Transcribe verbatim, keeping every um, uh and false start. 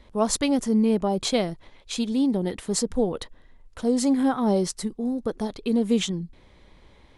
Grasping at a nearby chair, she leaned on it for support, closing her eyes to all but that inner vision.